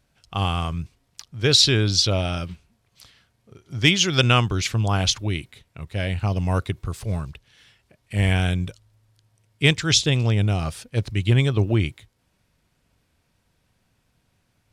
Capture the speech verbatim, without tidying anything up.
Um, this is uh, these are the numbers from last week, okay, how the market performed. And interestingly enough, at the beginning of the week,